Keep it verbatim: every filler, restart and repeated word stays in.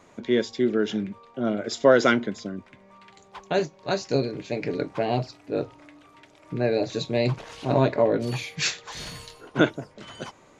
the P S two version, uh, as far as I'm concerned. I I still didn't think it looked bad, but maybe that's just me. I like orange.